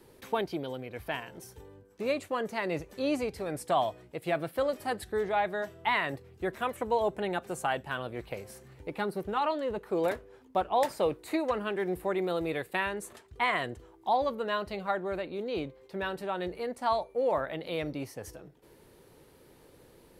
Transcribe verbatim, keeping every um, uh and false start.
twenty millimeter fans. The H one ten is easy to install if you have a Phillips head screwdriver and you're comfortable opening up the side panel of your case. It comes with not only the cooler, but also two one hundred forty millimeter fans and all of the mounting hardware that you need to mount it on an Intel or an A M D system.